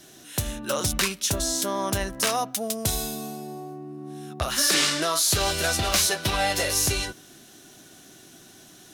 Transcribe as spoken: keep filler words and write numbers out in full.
Los bichos son el top uno. Oh, sin nosotras no se puede, sin